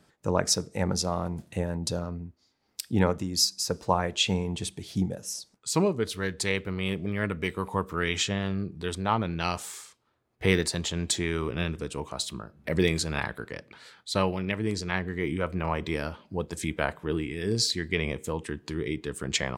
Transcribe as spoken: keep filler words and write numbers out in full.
the likes of Amazon and, um, you know, these supply chain just behemoths. Some of it's red tape. I mean, when you're at a bigger corporation, there's not enough paid attention to an individual customer. Everything's in aggregate. So when everything's in aggregate, you have no idea what the feedback really is. You're getting it filtered through eight different channels.